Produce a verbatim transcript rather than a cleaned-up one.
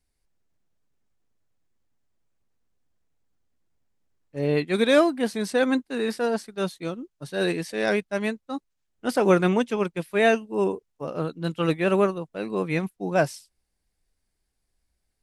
Eh, yo creo que sinceramente de esa situación, o sea, de ese avistamiento, no se acuerden mucho porque fue algo, o- dentro de lo que yo recuerdo, fue algo bien fugaz.